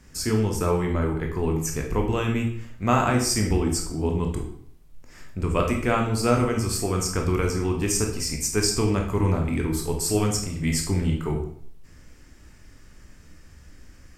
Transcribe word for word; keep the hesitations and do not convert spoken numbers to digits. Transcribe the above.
silno zaujímajú ekologické problémy, má aj symbolickú hodnotu. Do Vatikánu zároveň zo Slovenska dorazilo desaťtisíc testov na koronavírus od slovenských výskumníkov.